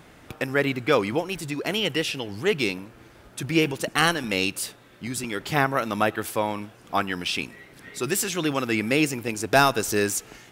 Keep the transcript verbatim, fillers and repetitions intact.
and ready to go. You won't need to do any additional rigging to be able to animate using your camera and the microphone on your machine. So this is really one of the amazing things about this is